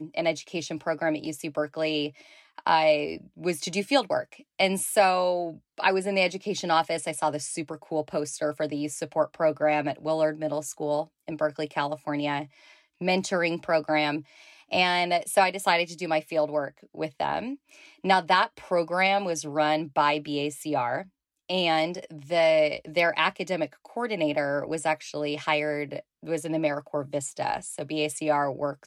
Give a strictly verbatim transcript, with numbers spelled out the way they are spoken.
an education program at U C Berkeley, I was to do field work. And so I was in the education office. I saw this super cool poster for the youth support program at Willard Middle School in Berkeley, California, mentoring program. And so I decided to do my field work with them. Now that program was run by B A C R, and the their academic coordinator was actually hired, was an AmeriCorps Vista. So B A C R works